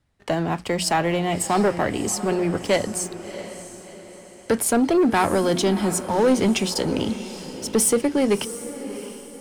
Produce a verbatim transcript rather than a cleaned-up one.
them after Saturday night slumber parties when we were kids. But something about religion has always interested me, specifically the